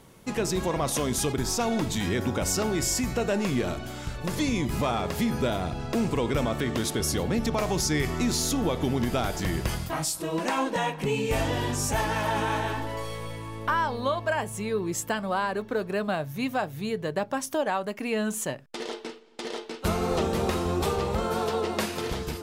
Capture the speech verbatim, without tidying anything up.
Dicas e informações sobre saúde, educação e cidadania. Viva a Vida! Um programa feito especialmente para você e sua comunidade. Pastoral da Criança. Alô Brasil! Está no ar o programa Viva a Vida da Pastoral da Criança.